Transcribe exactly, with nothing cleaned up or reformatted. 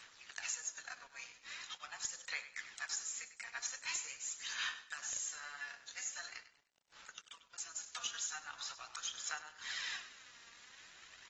الإحساس بالأبوية هو نفس التريك، نفس السكة، نفس الإحساس، بس لسه الدكتور مثلا ستاشر سنة أو سبعتاشر سنة